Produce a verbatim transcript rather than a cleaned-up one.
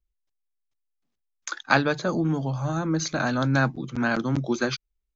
البته اون موقعها هم مثل الان نبود، مردم گذشت